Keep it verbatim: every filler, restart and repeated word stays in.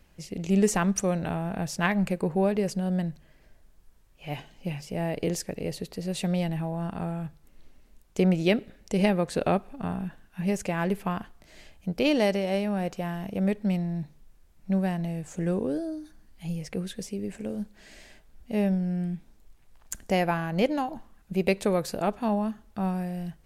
et lille samfund, og, og snakken kan gå hurtigt og sådan noget, men ja, jeg, jeg elsker det. Jeg synes, det er så charmerende herovre, og det er mit hjem. Det er her, jeg er vokset op, og, og her skal jeg aldrig fra. En del af det er jo, at jeg, jeg mødte min nuværende forlovede. Jeg skal huske at sige, at vi er forlovede. Øhm, da jeg var nitten år. Vi er begge to vokset op herovre, og øh,